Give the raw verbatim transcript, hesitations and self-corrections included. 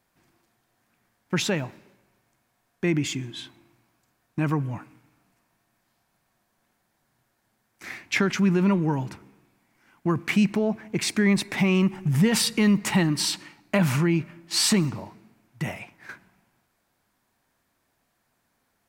For sale, baby shoes, never worn. Church, we live in a world where people experience pain this intense every single day.